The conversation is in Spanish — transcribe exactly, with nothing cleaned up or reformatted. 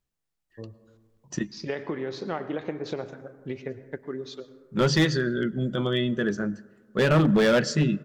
Sí. Sí, es curioso. No, aquí la gente suele hacer ligero, es curioso. No, sí, es, es un tema bien interesante. Oye, Raúl, voy a ver si,